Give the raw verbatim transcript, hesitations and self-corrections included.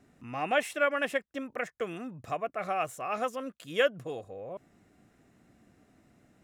मम श्रवणशक्तिं प्रष्टुं भवतः साहसं कियत् भोः?